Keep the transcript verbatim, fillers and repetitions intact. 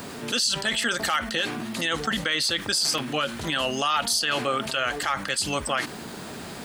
This is a picture of the cockpit, you know, pretty basic. This is what, you know, a lot of sailboat uh, cockpits look like.